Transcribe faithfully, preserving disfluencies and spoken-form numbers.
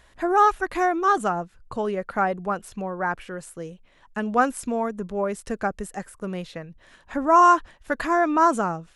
"Hurrah for Karamazov!" Kolya cried once more rapturously, and once more the boys took up his exclamation, "Hurrah for Karamazov!"